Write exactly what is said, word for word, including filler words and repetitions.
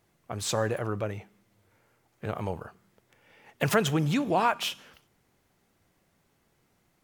I'm sorry to everybody. You know, I'm over. And friends, when you watch